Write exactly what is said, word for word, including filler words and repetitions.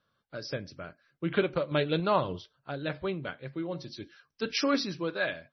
at centre-back. We could have put Maitland-Niles at left wing-back if we wanted to. The choices were there.